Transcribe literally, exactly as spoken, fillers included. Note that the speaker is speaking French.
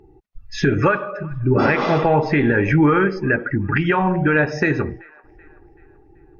Ce vote doit récompenser la joueuse la plus brillante de la saison.